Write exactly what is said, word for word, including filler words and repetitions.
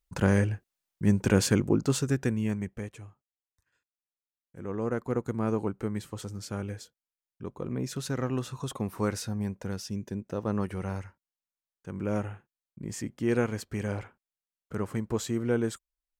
contra él, mientras el bulto se detenía en mi pecho. El olor a cuero quemado golpeó mis fosas nasales, lo cual me hizo cerrar los ojos con fuerza mientras intentaba no llorar, temblar, ni siquiera respirar, pero fue imposible al escuchar